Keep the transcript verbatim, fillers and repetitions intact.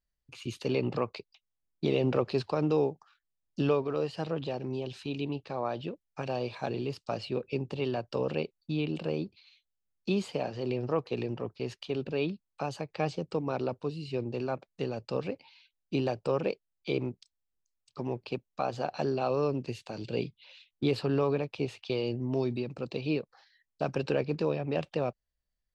existe el enroque. Y el enroque es cuando logro desarrollar mi alfil y mi caballo para dejar el espacio entre la torre y el rey y se hace el enroque. El enroque es que el rey pasa casi a tomar la posición de la, de la torre y la torre em, como que pasa al lado donde está el rey y eso logra que se queden muy bien protegido. La apertura que te voy a enviar te va